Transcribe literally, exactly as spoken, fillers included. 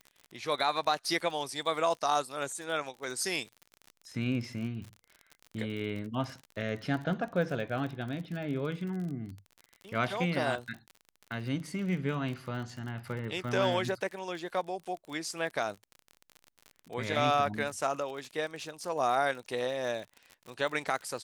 e jogava, batia com a mãozinha pra virar o tazo, não era assim? Não era uma coisa assim? Sim, sim. E, nossa, é, tinha tanta coisa legal antigamente, né? E hoje não. Eu acho Então, que a, cara. a gente sim viveu a infância, né? Foi, foi Então, uma. hoje a tecnologia acabou um pouco com isso, né, cara? Hoje É, a então. criançada hoje quer mexer no celular, não quer, não quer brincar com essas